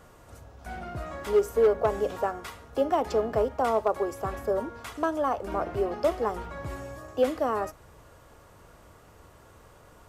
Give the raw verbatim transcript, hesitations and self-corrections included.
Người xưa quan niệm rằng tiếng gà trống gáy to vào buổi sáng sớm mang lại mọi điều tốt lành. Tiếng gà